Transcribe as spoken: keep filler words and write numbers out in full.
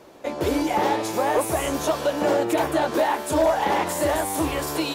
Revenge of the nerd, got that backdoor access to your Steam.